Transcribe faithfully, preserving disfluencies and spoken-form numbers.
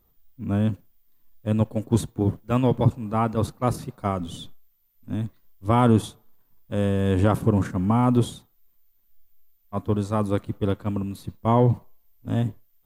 né, é, no concurso público, dando oportunidade aos classificados, né? Vários é, já foram chamados, autorizados aqui pela Câmara Municipal, né?